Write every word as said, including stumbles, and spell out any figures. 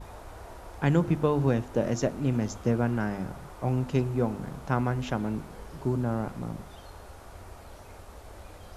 I know people who have the exact name as Devan Nair, Ong Keng Yong, and Tharman Shanmugaratnam.